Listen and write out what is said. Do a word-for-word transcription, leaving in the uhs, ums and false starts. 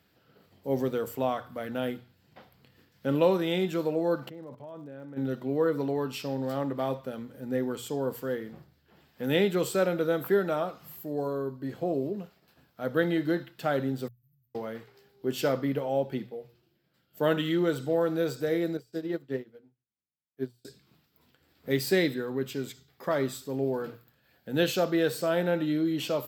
over their flock by night. And lo, the angel of the Lord came upon them, and the glory of the Lord shone round about them, and they were sore afraid. And the angel said unto them, Fear not, for behold, I bring you good tidings of joy, which shall be to all people. For unto you is born this day in the city of David is a Savior, which is Christ the Lord. And this shall be a sign unto you, ye shall